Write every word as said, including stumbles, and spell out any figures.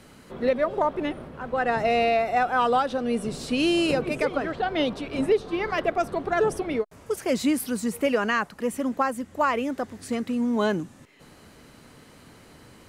Levei um golpe, né? Agora, é, a loja não existia? O que que aconteceu? Justamente, existia, mas depois comprou, ela sumiu. Os registros de estelionato cresceram quase quarenta por cento em um ano.